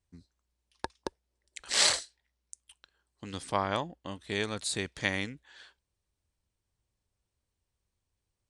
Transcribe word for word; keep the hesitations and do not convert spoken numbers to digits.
from the file. Okay, let's say pane.